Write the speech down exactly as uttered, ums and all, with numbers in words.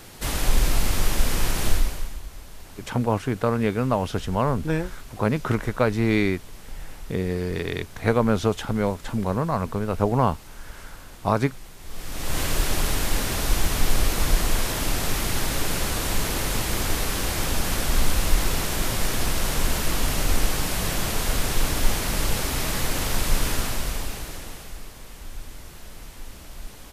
참가할 수 있다는 얘기는 나왔었지만은 네. 북한이 그렇게까지 에, 해가면서 참여 참가는 않을 겁니다. 더구나 아직